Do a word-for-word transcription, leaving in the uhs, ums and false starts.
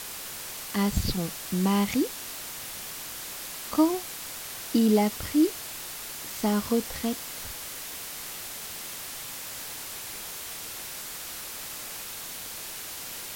à son mari quand il a pris sa retraite.